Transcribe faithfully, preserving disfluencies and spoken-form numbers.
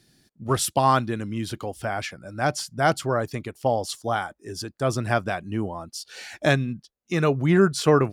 respond in a musical fashion. And that's, that's where I think it falls flat, is it doesn't have that nuance. And in a weird sort of